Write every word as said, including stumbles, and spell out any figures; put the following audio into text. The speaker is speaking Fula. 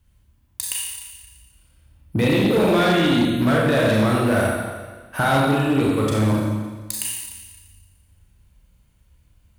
Benin ɗo mari mardaje manga ha gulɗure Kotono.